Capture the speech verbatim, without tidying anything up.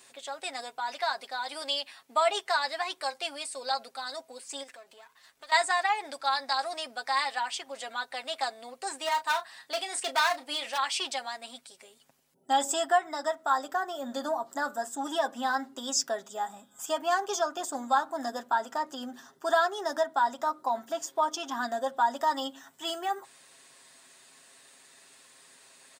के चलते नगरपालिका अधिकारियों ने बड़ी कार्यवाही करते हुए सोलह दुकानों को सील कर दिया। बताया जा रहा है इन दुकानदारों ने बकाया राशि को जमा करने का नोटिस दिया था, लेकिन इसके बाद भी राशि जमा नहीं की गई। नरसिंहगढ़ नगर पालिका ने इन दिनों अपना वसूली अभियान तेज कर दिया है। इसी अभियान के चलते सोमवार को नगर पालिका टीम पुरानी नगर पालिका कॉम्प्लेक्स पहुंची, जहां नगर पालिका ने प्रीमियम